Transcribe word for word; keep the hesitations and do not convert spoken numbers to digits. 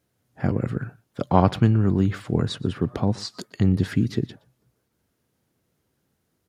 However, the Ottoman relief force was repulsed and defeated.